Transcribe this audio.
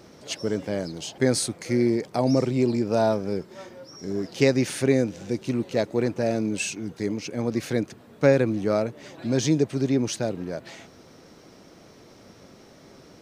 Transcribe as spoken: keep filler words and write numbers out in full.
dos quarenta anos. Penso que há uma realidade que é diferente daquilo que há quarenta anos temos, é uma diferente para melhor, mas ainda poderíamos estar melhor.